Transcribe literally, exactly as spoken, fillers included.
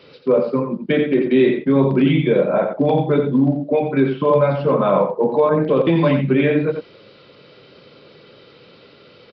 situação do P P B que obriga a compra do compressor nacional. Ocorre só tem uma empresa